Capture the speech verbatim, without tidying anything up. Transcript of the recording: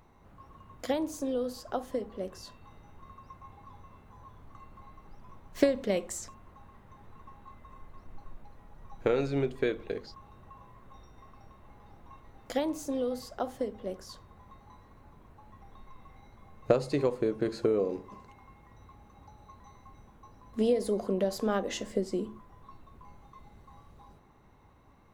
Grenzenlos auf Filmplex. Filmplex. Hören Sie mit Filmplex. Grenzenlos auf Filmplex. Lass dich auf Filmplex hören. Wir suchen das Magische für Sie.